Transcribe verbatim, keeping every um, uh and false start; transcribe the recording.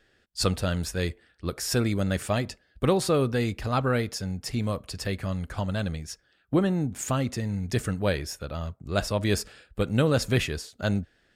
Sometimes they look silly when they fight, but also they collaborate and team up to take on common enemies. Women fight in different ways that are less obvious, but no less vicious, and